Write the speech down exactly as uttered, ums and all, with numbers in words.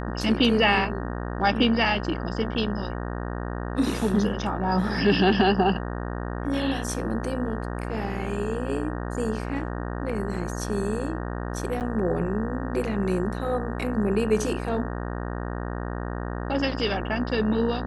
Xem phim ra, ngoài phim ra chỉ có xem phim thôi, chị không lựa chọn đâu. Nhưng mà chị muốn tìm một cái gì khác để giải trí. Chị đang muốn đi làm nến thơm. Em muốn đi với chị không? Có sao chị bảo đang trời mưa?